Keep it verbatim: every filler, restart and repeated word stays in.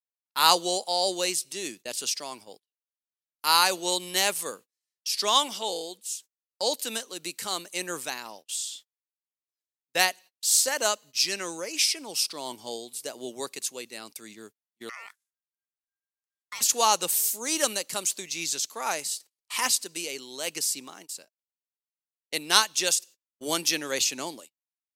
I will always do. That's a stronghold. I will never. Strongholds ultimately become inner vows that set up generational strongholds that will work its way down through your, your life. That's why the freedom that comes through Jesus Christ has to be a legacy mindset and not just one generation only.